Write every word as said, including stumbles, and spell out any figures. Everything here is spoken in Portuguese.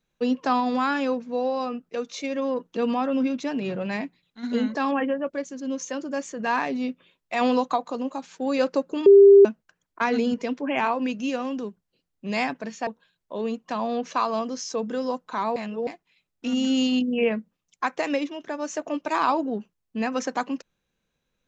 Então, ah, eu vou, eu tiro, eu moro no Rio de Janeiro, né? Uhum. Então, às vezes eu preciso ir no centro da cidade, é um local que eu nunca fui, eu tô com ali em Uhum. tempo real me guiando, né, para saber, ou então falando sobre o local, né? Uhum. E até mesmo para você comprar algo, né? Você tá com